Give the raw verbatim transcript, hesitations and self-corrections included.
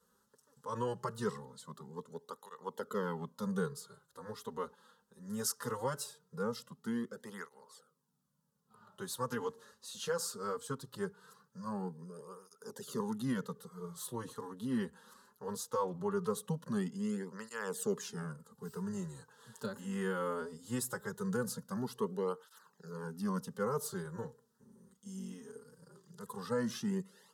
оно поддерживалось. Вот, вот, вот, такое, вот такая вот тенденция к тому, чтобы не скрывать, да, что ты оперировался. То есть, смотри, вот сейчас э, все-таки ну, эта хирургия, этот э, слой хирургии, он стал более доступный и меняется общее какое-то мнение. Так. И э, есть такая тенденция к тому, чтобы э, делать операции, ну, и окружающие